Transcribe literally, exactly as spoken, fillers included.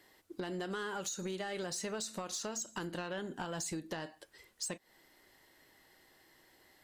L'endemà el sobirà i les seves forces entraren a la ciutat.